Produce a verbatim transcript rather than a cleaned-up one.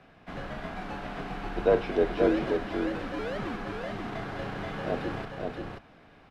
That trajectory, trajectory. Enter, enter.